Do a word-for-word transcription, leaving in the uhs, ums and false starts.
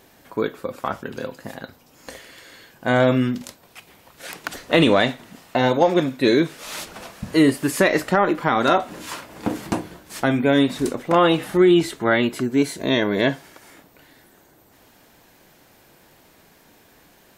quid for a five hundred mil can. Um, anyway, uh, what I'm going to do is the set is currently powered up. I'm going to apply freeze spray to this area.